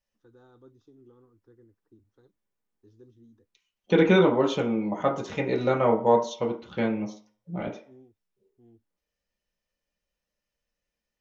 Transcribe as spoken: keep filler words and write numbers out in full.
فده بادي شيمينج لو انا قلت لك انك تخين، فاهم؟ بس ده مش بايدك. كده كده ما بقولش ان حد تخين الا انا وبعض اصحابي التخان مثلا، عادي. مم. مم.